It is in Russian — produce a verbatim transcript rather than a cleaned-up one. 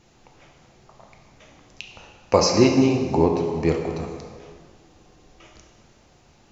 Последний год Беркута.